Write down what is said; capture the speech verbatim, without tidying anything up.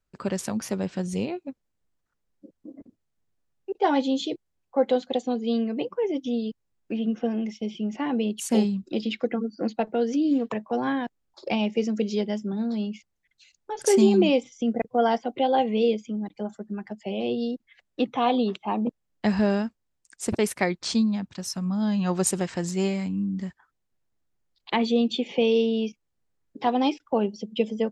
coração que você vai fazer? Então, a gente cortou uns coraçãozinhos, bem coisa de, de infância, assim, sabe? Tipo, Sei. a gente cortou uns, uns papelzinhos pra colar, é, fez um vídeo Dia das Mães. Umas coisinhas Sim. mesmo, assim, pra colar só pra ela ver, assim, na hora que ela for tomar café e, e tá ali, sabe? Aham. Você fez cartinha para sua mãe ou você vai fazer ainda? A gente fez. Tava na escolha, você podia fazer